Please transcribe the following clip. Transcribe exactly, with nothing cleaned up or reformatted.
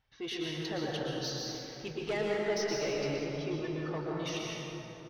artificial intelligence, he began investigating human cognition.